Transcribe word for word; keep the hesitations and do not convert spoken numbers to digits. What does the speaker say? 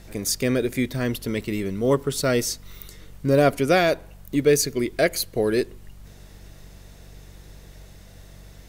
I can skim it a few times to make it even more precise. And then after that, you basically export it